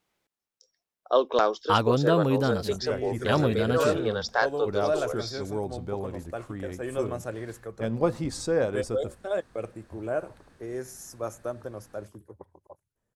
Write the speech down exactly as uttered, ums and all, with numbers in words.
El claustre es conserva en els antics sepulcres de pedra i en estat tot descolorit. Hay unos más alegres que otros. And what he said is that the en particular es bastante nostálgico.